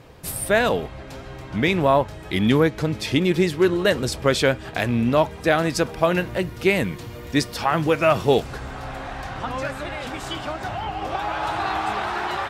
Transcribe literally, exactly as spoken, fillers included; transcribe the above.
fell. Meanwhile, Inoue continued his relentless pressure and knocked down his opponent again, this time with a hook.